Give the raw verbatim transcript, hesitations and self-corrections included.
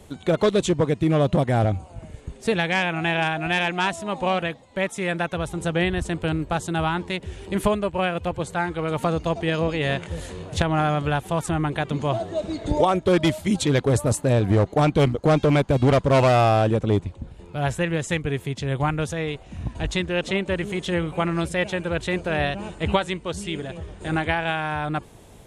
Raccontaci un pochettino la tua gara. Sì, la gara non era, non era il massimo, però dai pezzi è andata abbastanza bene, sempre un passo in avanti. In fondo però ero troppo stanco perché ho fatto troppi errori e diciamo la, la forza mi è mancata un po'. Quanto è difficile questa Stelvio? Quanto, quanto mette a dura prova gli atleti? La Stelvio è sempre difficile, quando sei al cento per cento è difficile, quando non sei al cento per cento è, è quasi impossibile. È una gara, una